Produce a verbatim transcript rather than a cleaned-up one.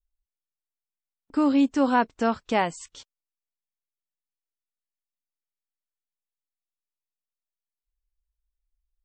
Corythoraptor casque.